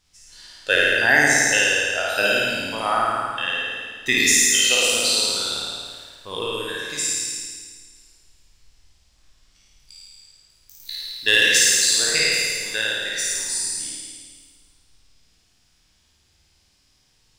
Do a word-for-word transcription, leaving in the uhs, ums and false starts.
طيب عايز اخليك عباره عن تكست الشخص نفسه دخلها، فاقول له ده تكست، ده تكست واحد وده تكست